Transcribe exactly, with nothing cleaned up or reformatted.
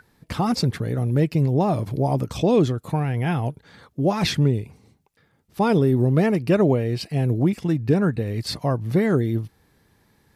Concentrate on making love while the clothes are crying out, "Wash me." Finally, romantic getaways and weekly dinner dates are very